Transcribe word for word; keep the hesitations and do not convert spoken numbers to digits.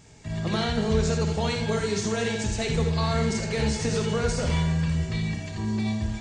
A man who is at the point where he is ready to take up arms against his oppressor.